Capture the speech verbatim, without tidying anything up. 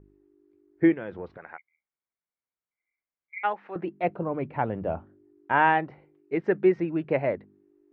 Who knows what's going to happen? Now for the economic calendar, and it's a busy week ahead.